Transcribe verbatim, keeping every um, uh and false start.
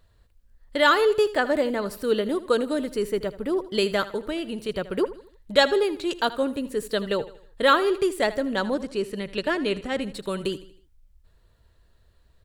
Royalty cover అయిన వస్తువులను కొనుగోలు చేసేటప్పుడు లేదా ఉపయోగించేటప్పుడు, డబుల్ ఎంట్రీ అకౌంటింగ్ సిస్టమ్లో రాయల్టీ శాతం నమోదు చేసినట్లుగా నిర్ధారించుకోండి.